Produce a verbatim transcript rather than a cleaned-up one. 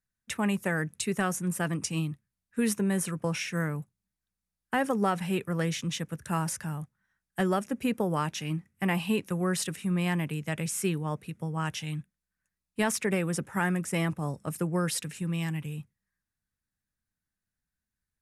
twenty-third, two thousand seventeen. Who's the miserable shrew? I have a love-hate relationship with Costco. I love the people watching, and I hate the worst of humanity that I see while people watching. Yesterday was a prime example of the worst of humanity.